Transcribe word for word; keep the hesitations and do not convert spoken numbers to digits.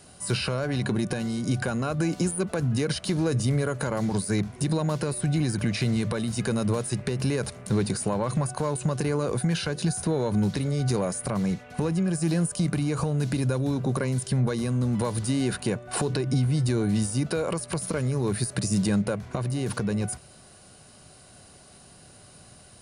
США, Великобритании и Канады из-за поддержки Владимира Кара-Мурзы. Дипломаты осудили заключение политика на двадцать пять лет. В этих словах Москва усмотрела вмешательство во внутренние дела страны. Владимир Зеленский приехал на передовую к украинским военным в Авдеевке. Фото и видео визита распространил офис президента. Авдеевка, Донецк.